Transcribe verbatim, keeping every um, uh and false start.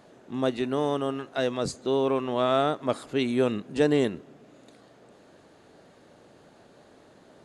मजनून अय मस्तूर व मख्फी जनीन।